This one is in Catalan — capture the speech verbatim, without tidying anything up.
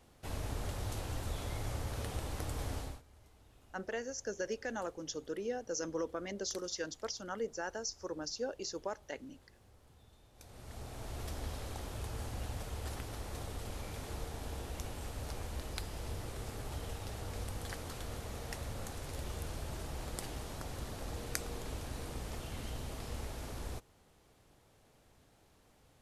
Empreses que es dediquen a la consultoria, desenvolupament de solucions personalitzades, formació i suport tècnic.